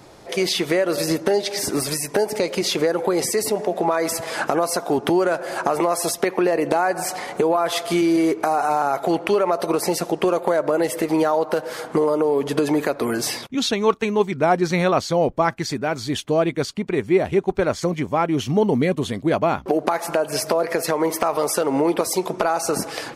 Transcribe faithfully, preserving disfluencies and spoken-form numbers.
que estiveram, os visitantes, os visitantes que aqui estiveram, conhecessem um pouco mais a nossa cultura, as nossas peculiaridades. Eu acho que a, a cultura mato-grossense, a cultura cuiabana esteve em alta no ano de dois mil e quatorze. E o senhor tem novidades em relação ao Parque Cidades Históricas, que prevê a recuperação de vários monumentos em Cuiabá? O Parque Cidades Históricas realmente está avançando muito. As cinco praças